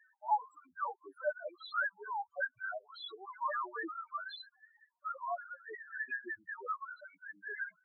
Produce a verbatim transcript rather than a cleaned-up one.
all of them dealt with that outside world that now was so far away from us. A lot of it they didn't do everything they did.